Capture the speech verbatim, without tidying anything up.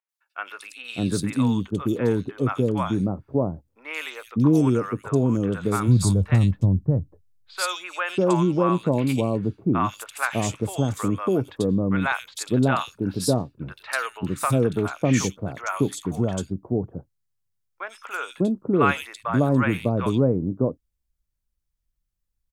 under the eaves, under the the old, of the old Hôtel du Martroi, nearly at the nearly corner, at the of, corner the of the Rue de la Femme Sans Tête. So he went so on, he went while, on the while the key, after flashing, after flashing forth for a moment, relapsed into relapsed darkness, into darkness and a terrible thunderclap shook the drowsy quarter. When Claude, when Claude blinded, by, blinded the by the rain, got